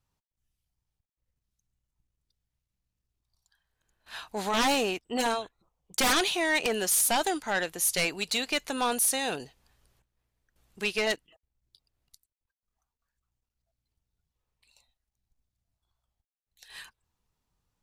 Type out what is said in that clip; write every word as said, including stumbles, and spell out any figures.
Right. Now, down here in the southern part of the state, we do get the monsoon. We get,